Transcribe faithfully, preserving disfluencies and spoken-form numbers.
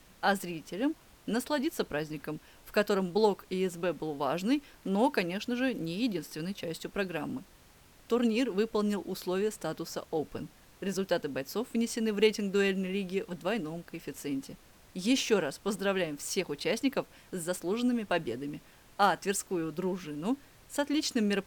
а зрителям насладиться праздником, в котором блок и эс бэ был важной, но, конечно же, не единственной частью программы. Турнир выполнил условия статуса Open. Результаты бойцов внесены в рейтинг дуэльной лиги в двойном коэффициенте. Еще раз поздравляем всех участников с заслуженными победами, а Тверскую дружину с отличным мероприятием